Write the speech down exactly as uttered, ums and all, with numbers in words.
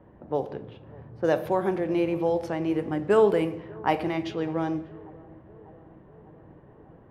voltage. So that four hundred eighty volts I need at my building, I can actually run